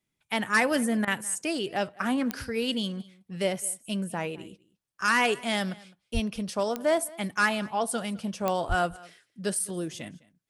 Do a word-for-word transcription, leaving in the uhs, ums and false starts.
And I was in that state of, I am creating this anxiety. I am in control of this, and I am also in control of the solution.